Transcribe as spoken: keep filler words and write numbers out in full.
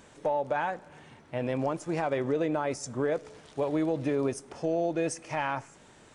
ball bat, and then once we have a really nice grip, what we will do is pull this calf